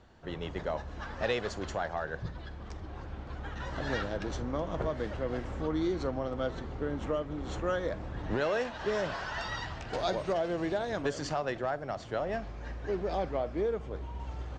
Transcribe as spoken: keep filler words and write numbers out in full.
you need to go. At Avis, we try harder. I've never had this in my life. I've been traveling for forty years. I'm one of the most experienced drivers in Australia. Really? Yeah. Well, I well, drive every day. I'm this is how they drive in Australia? I drive beautifully.